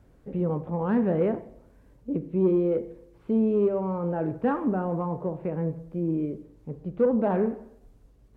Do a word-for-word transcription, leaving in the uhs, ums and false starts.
Puis on prend un verre, et puis si on a le temps, ben on va encore faire un petit, un petit tour de balle.